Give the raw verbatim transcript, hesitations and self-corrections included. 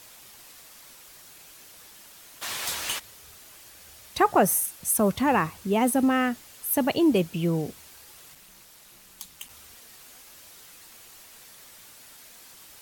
Takwas sau tara ya zama saba'in da biyu.